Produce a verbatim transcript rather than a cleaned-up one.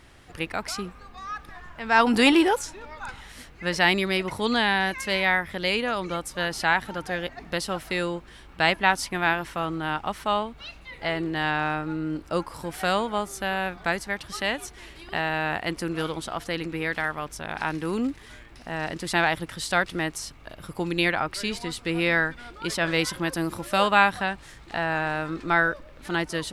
Prikactie. En waarom doen jullie dat? We zijn hiermee begonnen twee jaar geleden omdat we zagen dat er best wel veel bijplaatsingen waren van uh, afval. En um, ook grof vuil wat uh, buiten werd gezet. Uh, en toen wilde onze afdeling beheer daar wat uh, aan doen. Uh, en toen zijn we eigenlijk gestart met uh, gecombineerde acties. Dus beheer is aanwezig met een grof vuilwagen. Uh, maar vanuit de